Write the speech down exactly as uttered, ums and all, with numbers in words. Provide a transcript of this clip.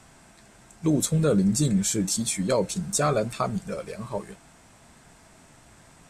鹿葱的鳞茎是提取药品加兰他敏的良好源。